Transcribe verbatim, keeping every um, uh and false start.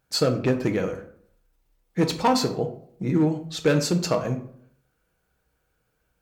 some get-together. It's possible you will spend some time